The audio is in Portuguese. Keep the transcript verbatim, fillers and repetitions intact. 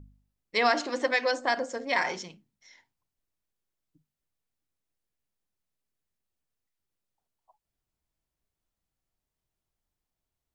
Eu acho que você vai gostar da sua viagem.